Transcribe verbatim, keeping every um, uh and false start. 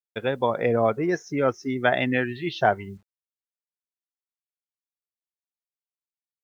با اراده سیاسی و انرژی شویم.